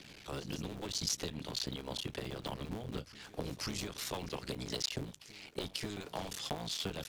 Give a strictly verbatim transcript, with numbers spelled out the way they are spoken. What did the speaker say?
de nombreux systèmes d'enseignement supérieur dans le monde ont plusieurs formes d'organisation et qu'en France, cela